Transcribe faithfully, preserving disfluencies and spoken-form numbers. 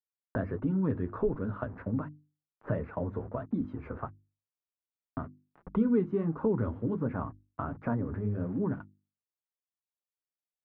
但是丁谓对寇准很崇拜，在朝做官一起吃饭。啊，丁谓见寇准胡子上啊沾有这个污染，